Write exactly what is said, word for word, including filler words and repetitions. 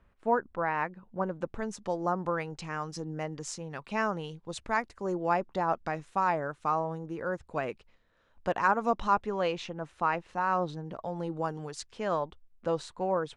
Fort Bragg, one of the principal lumbering towns in Mendocino County, was practically wiped out by fire following the earthquake. But out of a population of five thousand, only one was killed, though scores